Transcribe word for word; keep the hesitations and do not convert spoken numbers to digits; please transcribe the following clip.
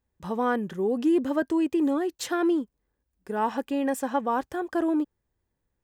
भवान् रोगी भवतु इति न इच्छामि। ग्राहकेण सह वार्तां करोमि।